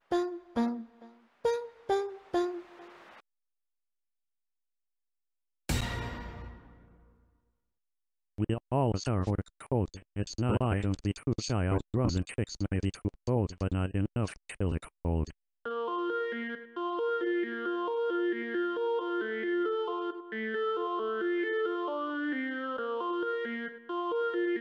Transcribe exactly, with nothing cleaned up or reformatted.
We always are work code. It's not I don't be too shy out. Rosin kicks may be too bold, but not enough kill it cold.